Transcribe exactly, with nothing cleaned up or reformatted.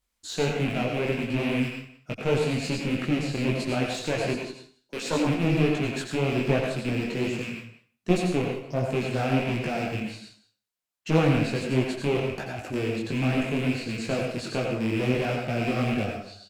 certain about where to begin, a person seeking peace amidst life's stresses, or someone eager to explore the depths of meditation, this book offers valuable guidance. Join us as we explore the pathways to mindfulness and self-discovery laid out by Ram Dass.